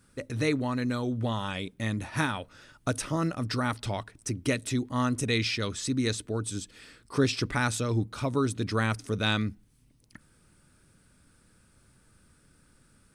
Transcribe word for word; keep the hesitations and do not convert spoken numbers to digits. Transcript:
They want to know why and how. A ton of draft talk to get to on today's show. C B S Sports' Chris Trapasso, who covers the draft for them,